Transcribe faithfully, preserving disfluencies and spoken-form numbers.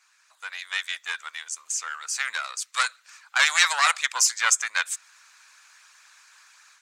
than he maybe did when he was in the service. Who knows? But I mean, we have a lot of people suggesting that